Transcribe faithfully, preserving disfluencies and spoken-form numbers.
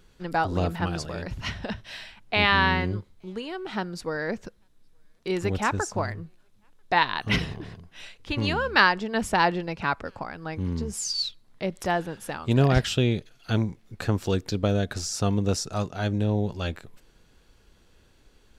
about Love Liam Hemsworth. And mm-hmm. Liam Hemsworth is a What's Capricorn. Bad. Oh. Can hmm. you imagine a Sag and a Capricorn? Like, hmm. just, it doesn't sound You know, good. Actually, I'm conflicted by that because some of this, I, I know, like,